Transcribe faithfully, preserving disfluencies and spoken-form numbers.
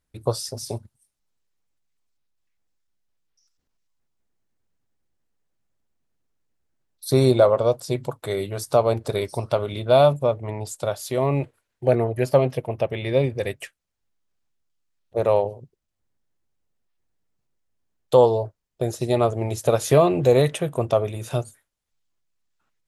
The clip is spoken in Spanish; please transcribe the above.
y cosas así. Sí, la verdad sí, porque yo estaba entre contabilidad, administración, bueno, yo estaba entre contabilidad y derecho, pero todo, te enseñan administración, derecho y contabilidad.